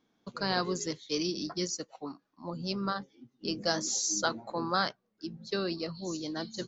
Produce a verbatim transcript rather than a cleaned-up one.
imodoka yabuze feri igeze ku Muhima igasakuma ibyo yahuye nabyo byose